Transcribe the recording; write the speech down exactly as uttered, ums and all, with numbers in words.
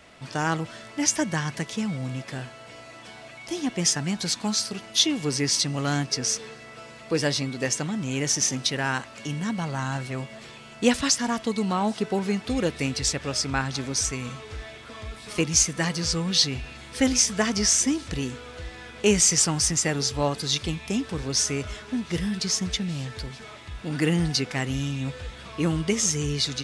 Contá-lo nesta data que é única. Tenha pensamentos construtivos e estimulantes, pois agindo desta maneira se sentirá inabalável e afastará todo o mal que porventura tente se aproximar de você. Felicidades hoje, felicidades sempre. Esses são os sinceros votos de quem tem por você um grande sentimento, um grande carinho e um desejo de